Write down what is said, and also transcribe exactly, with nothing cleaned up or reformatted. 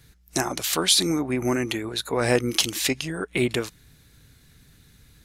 Now the first thing that we want to do is go ahead and configure a device.